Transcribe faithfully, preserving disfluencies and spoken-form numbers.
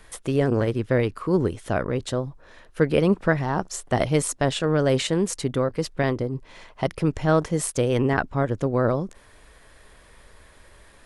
the young lady very coolly, thought Rachel, forgetting perhaps that his special relations to Dorcas Brandon had compelled his stay in that part of the world.